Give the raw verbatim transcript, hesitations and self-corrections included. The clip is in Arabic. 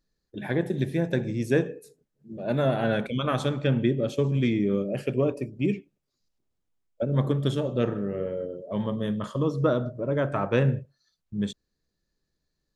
الحاجات اللي فيها تجهيزات، انا انا كمان عشان كان بيبقى شغلي اخد وقت كبير. انا ما كنتش اقدر، او ما ما- خلاص بقى ببقى راجع تعبان. مش